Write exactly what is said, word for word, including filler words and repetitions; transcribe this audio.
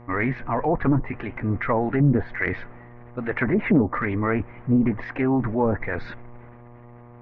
Creameries are automatically controlled industries, but the traditional creamery needed skilled workers.